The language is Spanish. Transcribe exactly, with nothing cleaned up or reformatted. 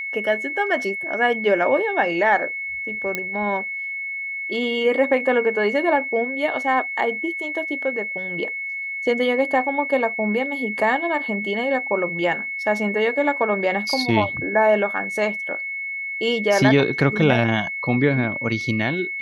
qué canción tan machista. O sea, yo la voy a bailar, tipo, tipo. Y respecto a lo que tú dices de la cumbia, o sea, hay distintos tipos de cumbia. Siento yo que está como que la cumbia mexicana, la argentina y la colombiana. O sea, siento yo que la colombiana es como Sí, la de los ancestros. Y ya sí, la yo creo que argentina, la cumbia original